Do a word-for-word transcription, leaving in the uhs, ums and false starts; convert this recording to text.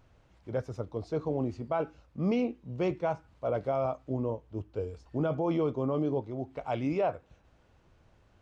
Gracias al Consejo Municipal, mil becas para cada uno de ustedes. Un apoyo económico que busca aliviar